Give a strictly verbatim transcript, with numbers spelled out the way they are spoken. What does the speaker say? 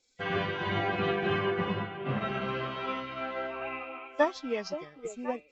Thirty years ago, as he went